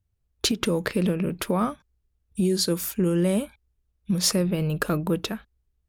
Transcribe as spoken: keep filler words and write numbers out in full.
Tito Okello Lutwa, Yusuf Lule, Museveni Kaguta